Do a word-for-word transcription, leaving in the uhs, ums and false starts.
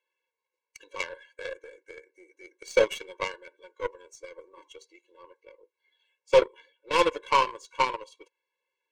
envir- the, the, the, the, the social, environmental and governance level, not just economic level. So a lot of economists, economists would